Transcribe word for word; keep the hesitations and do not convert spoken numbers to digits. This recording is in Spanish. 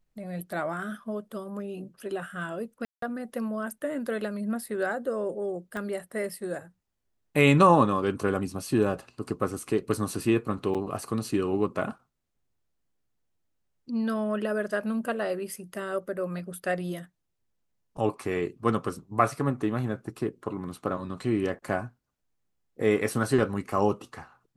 En el trabajo, todo muy relajado. Y cuéntame, ¿te mudaste dentro de la misma ciudad o, o cambiaste de ciudad? Eh, no, no, dentro de la misma ciudad. Lo que pasa es que, pues no sé si de pronto has conocido Bogotá. No, la verdad nunca la he visitado, pero me gustaría. Ok, bueno, pues básicamente imagínate que por lo menos para uno que vive acá, eh, es una ciudad muy caótica.